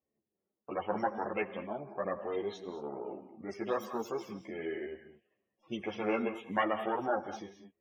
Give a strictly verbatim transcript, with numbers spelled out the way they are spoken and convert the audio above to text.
la forma correcta, ¿no? Para poder esto, decir las cosas sin que, sin que se vean de mala forma o que sí